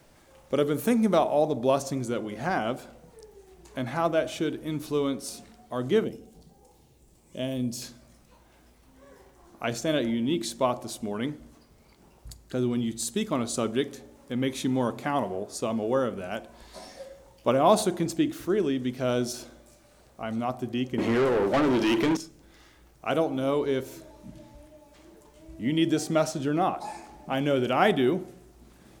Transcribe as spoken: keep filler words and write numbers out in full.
But I've been thinking about all the blessings that we have and how that should influence our giving. And I stand at a unique spot this morning because when you speak on a subject, it makes you more accountable, so I'm aware of that. But I also can speak freely because I'm not the deacon here or one of the deacons. I don't know if you need this message or not. I know that I do,